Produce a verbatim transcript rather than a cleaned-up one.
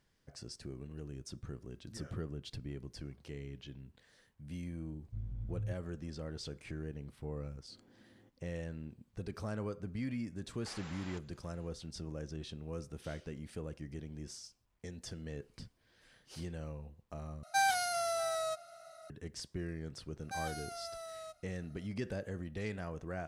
access to it when really it's a privilege. It's yeah. a privilege to be able to engage and view whatever these artists are curating for us. And the decline of what the beauty, the twisted beauty of Decline of Western Civilization was the fact that you feel like you're getting this intimate, you know, uh, experience with an artist. And but you get that every day now with rap.